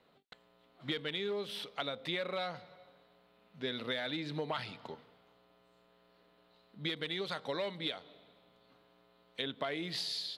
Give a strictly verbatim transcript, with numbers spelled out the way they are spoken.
Bienvenidos a la tierra del realismo mágico. Bienvenidos a Colombia, el país